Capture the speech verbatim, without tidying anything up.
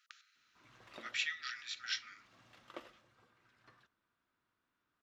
Вообще уже не смешно.